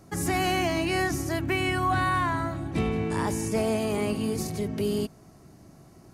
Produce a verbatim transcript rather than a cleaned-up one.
I say I used to be wild. I say I used to be